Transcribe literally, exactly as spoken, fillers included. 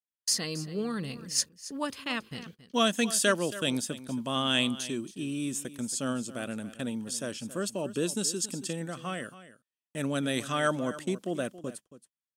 Same warnings. What happened? Well, I think several things have combined to ease the concerns about an impending recession. First of all, businesses continue to hire. And when they hire more people, that puts